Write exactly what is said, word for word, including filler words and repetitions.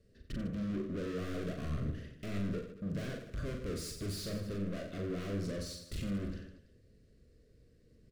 can be relied on. And that purpose is something that allows us to